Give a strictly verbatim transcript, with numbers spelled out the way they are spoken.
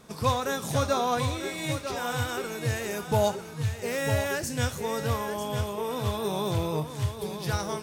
کار خدایی کرده با اذن خدا تو جهان